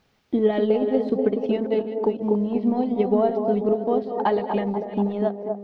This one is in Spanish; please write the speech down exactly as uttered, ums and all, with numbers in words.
La ley de supresión del comunismo llevó a estos grupos a la clandestinidad.